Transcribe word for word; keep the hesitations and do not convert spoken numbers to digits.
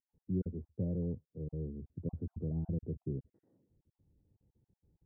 io che spero, ehm, si possa superare perché